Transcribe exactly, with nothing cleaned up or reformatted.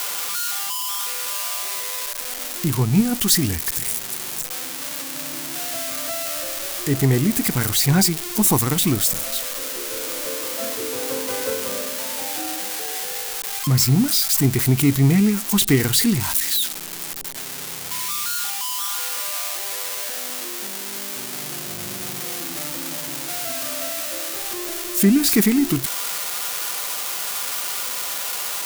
Η γωνία του συλλέκτη. Επιμελείται και παρουσιάζει ο Φοβερός Λούστρας. Μαζί μας στην τεχνική επιμέλεια ο Σπύρος Ηλιάδης. Φίλες και φίλοι του